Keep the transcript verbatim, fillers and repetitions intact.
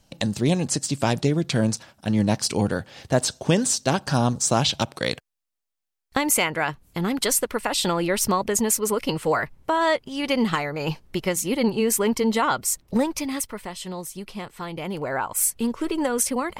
and three sixty-five day returns on your next order. That's quince.com slash upgrade. I'm Sandra, and I'm just the professional your small business was looking for. But you didn't hire me because you didn't use LinkedIn Jobs. LinkedIn has professionals you can't find anywhere else, including those who aren't